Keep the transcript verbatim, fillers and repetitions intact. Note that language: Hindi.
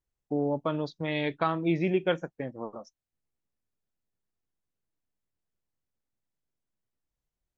तो अपन उसमें काम इजीली कर सकते हैं थोड़ा सा।